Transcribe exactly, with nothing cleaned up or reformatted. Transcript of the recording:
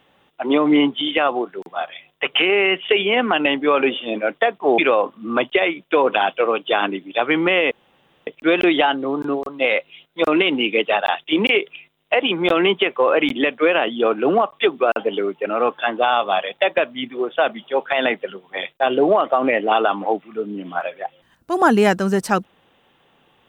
အမျိုးမြင်ကြီးကြဖို့လိုပါတယ်တကယ်စိတ်ရင်းမှန်နိုင်ပြောလို့ရှိရင်တော့တက်ကိုပြီးတော့မကြိုက်တော့တာတော်တော်ကြာနေပြီဒါပေမဲ့တွဲလို့ရနိုးနိုးနဲ့ညှော်လင့်နေကြကြတာဒီနေ့အဲ့ဒီမျောလင့်ချက်ကိုအဲ့ဒီလက်တွဲတာကြီးရောလုံးဝပြုတ်သွားတယ်လို့ကျွန်တော်တို့ခံစားရပါတယ်တက်ကပြည်သူကိုစပြီးကြောခိုင်းလိုက်တယ်လို့ပဲဒါလုံးဝကောင်းတဲ့လားလာမဟုတ်ဘူးလို့မြင်ပါတယ်ဗျပုံမှန်၄၃၆